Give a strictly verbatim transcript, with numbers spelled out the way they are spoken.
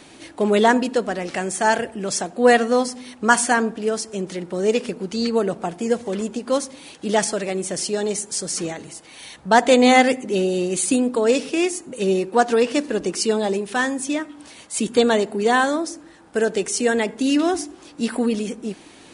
como el ámbito para alcanzar los acuerdos más amplios entre el Poder Ejecutivo, los partidos políticos y las organizaciones sociales. Va a tener eh, cinco ejes, eh, cuatro ejes: protección a la infancia, sistema de cuidados, protección a activos y jubilación.